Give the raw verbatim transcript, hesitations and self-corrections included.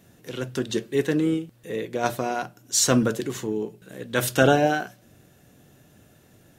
irratti hojjedheetanii gaafa sanbate dhufu daftara